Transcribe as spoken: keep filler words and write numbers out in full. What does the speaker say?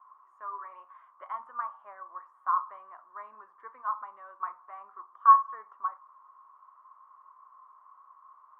So rainy. The ends of my hair were sopping. Rain was dripping off my nose. My bangs were plastered to my